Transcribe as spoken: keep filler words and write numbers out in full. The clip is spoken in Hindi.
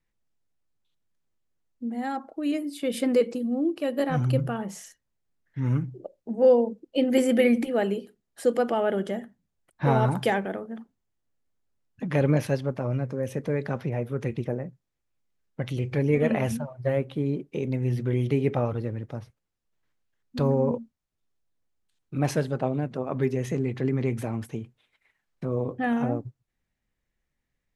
मैं आपको ये सिचुएशन देती हूँ कि अगर आपके हम्म। पास हम्म। वो इनविजिबिलिटी वाली सुपर पावर हो जाए तो आप हाँ। क्या करोगे? अगर मैं सच बताऊं ना तो वैसे तो ये काफी हाइपोथेटिकल है, बट लिटरली अगर ऐसा हम्म। हो जाए कि इनविजिबिलिटी की पावर हो जाए मेरे पास, तो हम्म। मैं सच बताऊं ना तो अभी जैसे लिटरली मेरी एग्जाम्स थी, तो हाँ।